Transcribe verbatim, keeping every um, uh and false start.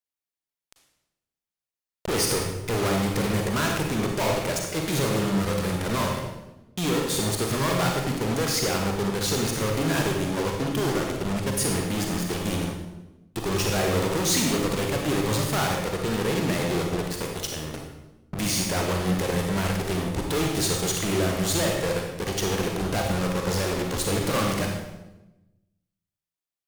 Questo è Wine Internet Marketing Podcast, episodio numero trentanove. Io sono Stefano Abate e qui conversiamo con persone straordinarie di nuova cultura, di comunicazione e business del vino. Tu conoscerai il loro consiglio e potrai capire cosa fare per ottenere il meglio da quello che stai facendo. Visita wine internet marketing punto it e sottoscrivi la newsletter per ricevere le puntate nella tua casella di posta elettronica.